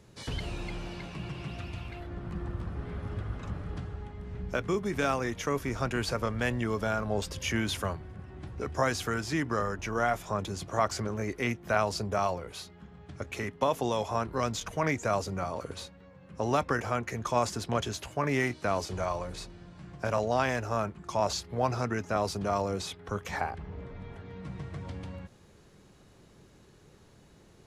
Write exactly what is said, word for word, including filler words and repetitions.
At Booby Valley, trophy hunters have a menu of animals to choose from. The price for a zebra or giraffe hunt is approximately eight thousand dollars. A Cape buffalo hunt runs twenty thousand dollars. A leopard hunt can cost as much as twenty-eight thousand dollars. And a lion hunt costs one hundred thousand dollars per cat.